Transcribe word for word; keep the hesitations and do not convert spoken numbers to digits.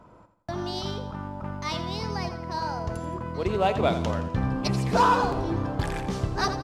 Me, I really like corn. What do you like about corn? It's cold!